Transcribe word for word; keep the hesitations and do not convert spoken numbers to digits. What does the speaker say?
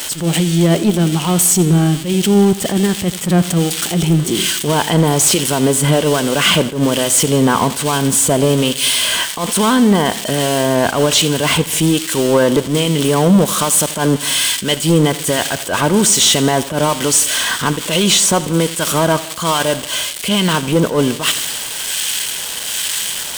أسبوعية إلى العاصمة بيروت. أنا فترة طوق الهندي وأنا سيلفا مزهر، ونرحب بمراسلنا أنطوان سلامي. أنطوان، أول شيء نرحب فيك ولبنان اليوم وخاصة مدينة عروس الشمال طرابلس عم بتعيش صدمة غرق قارب كان عم ينقل بحر